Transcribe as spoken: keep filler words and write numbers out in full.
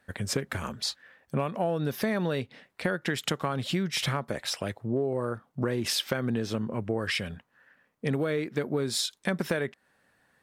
American sitcoms. And on All in the Family, characters took on huge topics like war, race, feminism, abortion, in a way that was empathetic.